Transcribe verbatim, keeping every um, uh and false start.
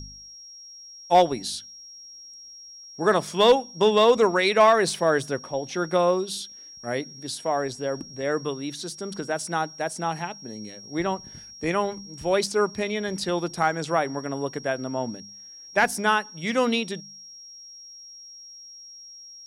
Always. We're going to float below the radar as far as their culture goes, right? As far as their, their belief systems, because that's not that's not happening yet. We don't they don't voice their opinion until the time is right, and we're going to look at that in a moment. That's not, you don't need to